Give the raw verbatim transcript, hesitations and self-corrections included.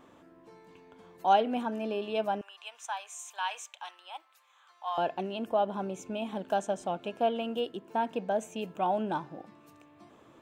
Oil में हमने ले लिया one medium size sliced onion, और अनियन को अब हम इसमें हल्का सा सौटे कर लेंगे, इतना कि बस ये ब्राउन ना हो।